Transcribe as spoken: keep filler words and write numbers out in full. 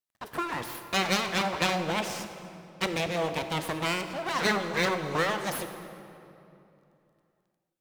Of course. And I, I, I wish, and maybe we'll get there someday, I, I love the